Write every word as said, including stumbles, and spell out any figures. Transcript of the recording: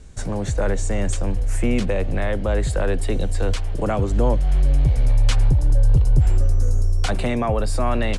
And we started seeing some feedback, and everybody started taking to what I was doing. I came out with a song named